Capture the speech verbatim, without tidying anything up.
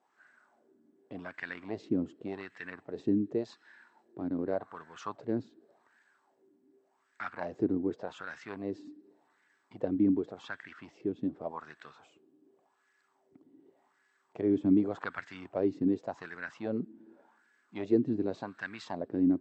en la que la Iglesia os quiere tener presentes para orar por vosotras, agradeceros vuestras oraciones y también vuestros sacrificios en favor de todos. Queridos amigos que participáis en esta celebración y oyentes de la Santa Misa en la cadena